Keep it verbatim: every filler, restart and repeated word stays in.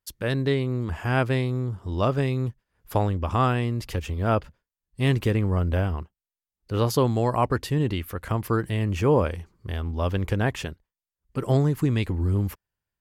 Spending, having, loving, falling behind, catching up, and getting run down. There's also more opportunity for comfort and joy and love and connection, but only if we make room for